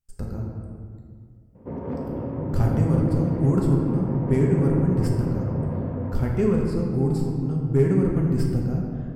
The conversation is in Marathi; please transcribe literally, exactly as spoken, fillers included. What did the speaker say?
दिसतं का? खाटेवरचं गोड स्वप्न बेडवर पण दिसतं का? खाटेवरचं गोड स्वप्न बेडवर पण दिसतं का?